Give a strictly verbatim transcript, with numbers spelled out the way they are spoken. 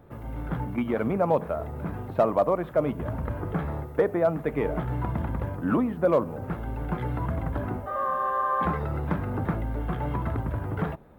Guillermina Mota, Salvador Escamilla, Pepe Antequera, Luis del Olmo.